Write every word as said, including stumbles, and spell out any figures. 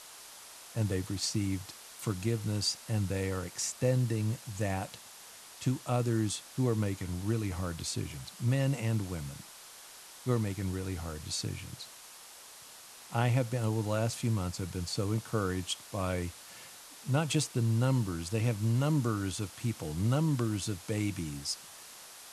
and they've received forgiveness, and they are extending that to others who are making really hard decisions, men and women who are making really hard decisions. I have been, over the last few months, I've been so encouraged by not just the numbers. They have numbers of people, numbers of babies